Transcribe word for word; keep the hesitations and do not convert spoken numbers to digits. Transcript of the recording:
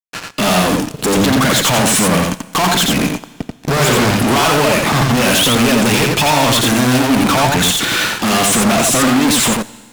uh, the Democrats called for a caucus meeting. Right away. Right away. Yeah, so yeah, they hit pause and then they went to caucus uh, for about thirty minutes for